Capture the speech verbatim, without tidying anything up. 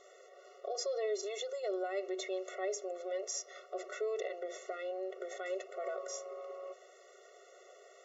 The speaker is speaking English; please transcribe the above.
Also, there is usually a lag between price movements of crude and refined, refined products.